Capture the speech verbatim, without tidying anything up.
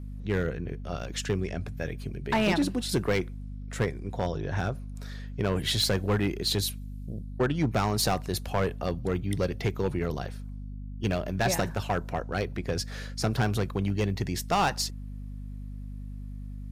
you're an uh, extremely empathetic human being, I am. which is which is a great trait and quality to have. You know, it's just like where do you, it's just where do you balance out this part of where you let it take over your life? You know, and that's yeah. like the hard part, right? Because sometimes, like when you get into these thoughts,